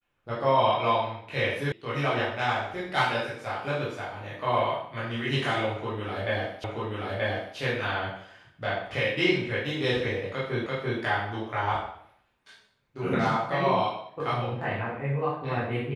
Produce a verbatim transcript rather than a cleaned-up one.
แล้วก็ลองเทรดซื้อตัวที่เราอยากได้ซึ่งการจะศึกษาเริ่มศึกษาเนี่ยก็มันมีวิธีการลงทุนอยู่หลายแบบลงทุนอยู่หลายแบบเช่นอ่าแบบเทรดดิ้งเทรดดิ้งเดย์เทรดเนี่ยก็คือก็คือการดูกราฟดูกราฟก็อันนี้ผมครับผมผมสงสัยครับไอ้พวกตัว อืม เดย์